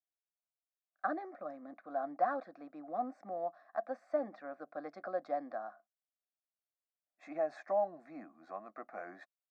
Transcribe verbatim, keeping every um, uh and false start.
Unemployment will undoubtedly be once more at the centre of the political agenda. She has strong views on the proposed